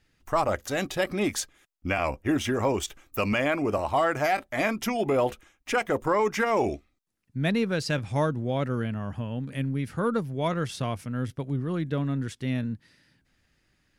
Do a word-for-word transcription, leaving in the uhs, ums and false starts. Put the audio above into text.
products, and techniques. Now, here's your host, the man with a hard hat and tool belt, Check-A-Pro Joe. Many of us have hard water in our home, and we've heard of water softeners, but we really don't understand